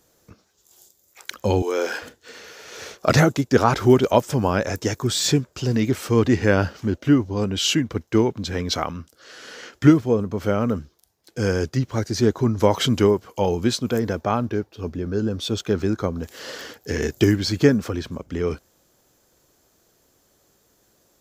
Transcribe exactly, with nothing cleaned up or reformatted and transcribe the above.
Og, øh, og der gik det ret hurtigt op for mig, at jeg kunne simpelthen ikke få det her med Bløverbrødrenes syn på dåben til at hænge sammen. Bløverbrødrene på Færøerne, øh, de praktiserer kun voksendåb, og hvis nu der er en, der er barndøbt og bliver medlem, så skal vedkommende øh, døbes igen for ligesom at blive